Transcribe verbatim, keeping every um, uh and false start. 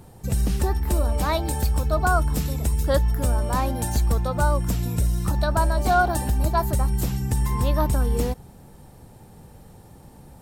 クックは毎日言葉をかける。クックは毎日言葉をかける。言葉のじょうろで目が育つ。ネガという